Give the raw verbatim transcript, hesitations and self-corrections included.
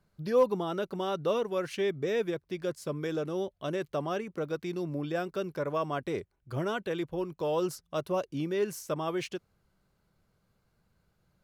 ઉદ્યોગ માનકમાં દર વર્ષે બે વ્યક્તિગત સંમેલનો અને તમારી પ્રગતિનું મૂલ્યાંકન કરવા માટે ઘણા ટેલિફોન કોલ્સ અથવા ઇમેઇલ્સ સમાવિષ્ટ